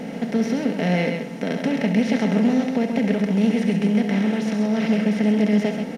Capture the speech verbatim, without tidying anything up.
Атосу только бир жака бурмалап коет да, бирок негизги динде пайгамбар саллаллаху алейхи ва саллям деп жазат.